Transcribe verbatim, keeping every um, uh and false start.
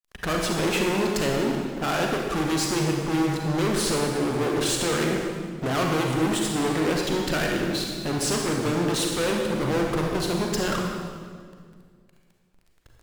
Consummation on the ten, I that previously had breathed no syllable of what was stirring, now gave loose to the interesting tidings, and suffered them to spread to the whole compass of the town.